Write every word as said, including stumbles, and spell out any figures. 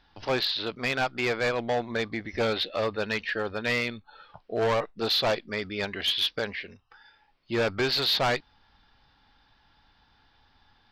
places that may not be available, maybe because of the nature of the name, or the site may be under suspension. You have business site